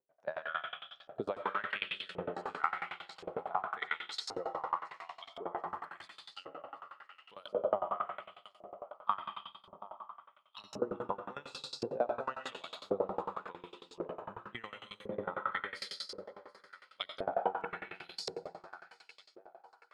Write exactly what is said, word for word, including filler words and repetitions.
Because like when I came to the but um, I'm, I'm pretty hopeless at that point, so like I feel like I'm like a little, you know what I mean? I guess like that opening.